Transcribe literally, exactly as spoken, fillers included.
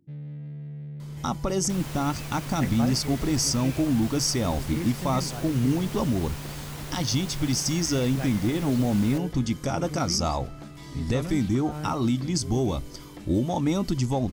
Apresentar a Cabides Compressão com Lucas Selfie e faço com muito amor. A gente precisa entender o momento de cada casal. Defendeu Ali Lisboa. O momento de voltar